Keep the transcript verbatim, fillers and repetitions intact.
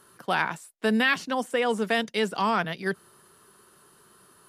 class. The national sales event is on at your